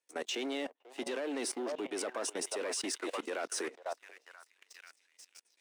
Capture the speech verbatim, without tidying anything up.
Значение Федеральной службы безопасности Российской Федерации.